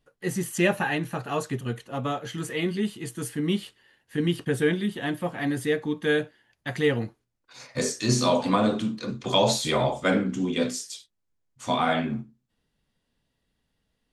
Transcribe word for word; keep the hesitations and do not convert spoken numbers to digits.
es ist sehr vereinfacht ausgedrückt, aber schlussendlich ist das für mich, für mich persönlich einfach eine sehr gute Erklärung. Es ist auch, ich meine, du äh, brauchst ja auch, wenn du jetzt vor allem